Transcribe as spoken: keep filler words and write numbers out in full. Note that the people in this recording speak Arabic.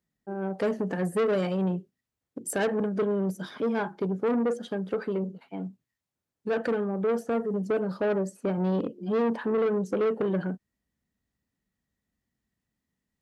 آه، كانت متعذبة يا عيني، ساعات بنفضل نصحّيها على التليفون بس عشان تروح الامتحان، لأ كان الموضوع صعب بالنسبة لها خالص، يعني هي متحمّلة المسؤولية كلّها.